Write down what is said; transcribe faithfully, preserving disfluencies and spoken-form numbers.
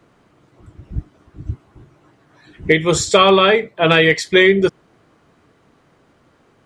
It was starlight, and I explained the